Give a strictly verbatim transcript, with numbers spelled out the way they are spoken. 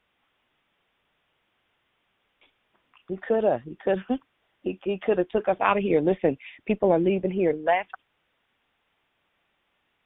He could have. He could have. He, he could have took us out of here. Listen, people are leaving here left